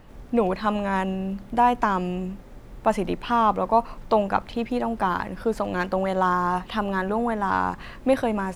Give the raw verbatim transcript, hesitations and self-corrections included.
หนูทำงานได้ตามประสิทธิภาพแล้วก็ตรงกับที่พี่ต้องการคือส่งงานตรงเวลาทำงานล่วงเวลาไม่เคยมา